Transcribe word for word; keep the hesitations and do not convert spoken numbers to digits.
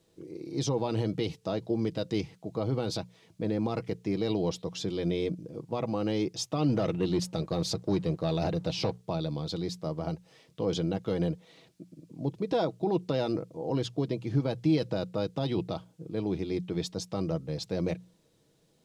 isovanhempi tai kummitäti, kuka hyvänsä menee markettiin leluostoksille, niin varmaan ei standardilistan kanssa kuitenkaan lähdetä shoppailemaan. Se lista on vähän toisen näköinen. Mutta mitä kuluttajan olisi kuitenkin hyvä tietää tai tajuta leluihin liittyvistä standardeista ja merkeistä?